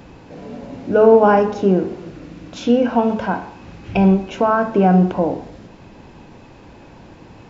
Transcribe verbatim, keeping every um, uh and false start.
Loh Wai Kiew, Chee Hong Tat and Chua Thian Poh.